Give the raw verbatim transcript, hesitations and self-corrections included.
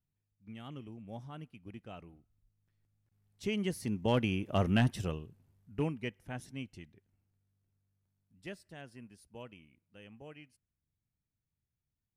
జ్ఞానులు మోహానికి గురికారు. Changes in body are natural. Don't get fascinated. Just as in this body, the embodied